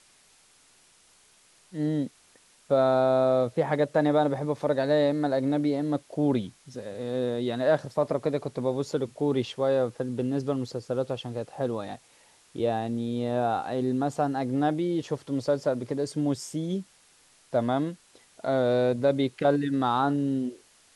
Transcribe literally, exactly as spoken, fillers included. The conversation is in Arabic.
امم ففي حاجات تانية بقى انا بحب اتفرج عليها، يا اما الاجنبي يا اما الكوري. زي- آه، يعني اخر فترة كده كنت ببص للكوري شوية في بالنسبة للمسلسلات عشان كانت حلوة يعني. يعني آه، مثلا اجنبي شفت مسلسل قبل كده اسمه سي. تمام. آه، ده بيتكلم عن